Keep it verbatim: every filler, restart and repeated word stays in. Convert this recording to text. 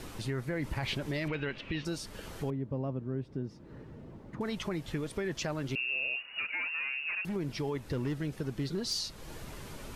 You're a very passionate man, whether it's business or your beloved Roosters. twenty twenty-two, it's been a challenging. Have you enjoyed delivering for the business?